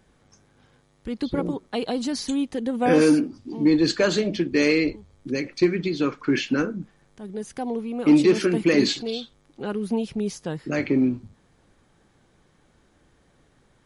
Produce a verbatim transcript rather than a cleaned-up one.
Pritu so, Prabhu, I, I just read the verse. Um, we're discussing today the activities of Krishna tak dneska mluvíme in o different places, na různých místech. Like in